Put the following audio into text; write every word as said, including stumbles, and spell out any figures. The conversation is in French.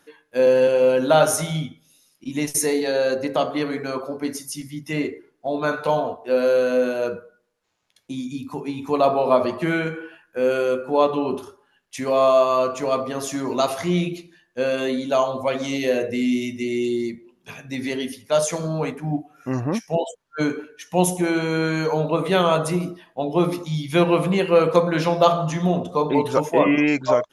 Euh, L'Asie, il essaye euh, d'établir une compétitivité. En même temps, euh, il, il, il collabore avec eux. Euh, quoi d'autre? Tu as, tu as bien sûr l'Afrique. Euh, il a envoyé des, des, des vérifications et tout. Mmh. Je pense que, je pense que on revient à dire, on rev, il veut revenir comme le gendarme du monde, comme exact, autrefois. Exact.